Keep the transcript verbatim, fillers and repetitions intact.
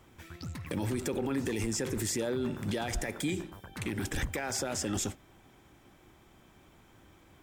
Hemos visto cómo la inteligencia artificial ya está aquí, en nuestras casas, en los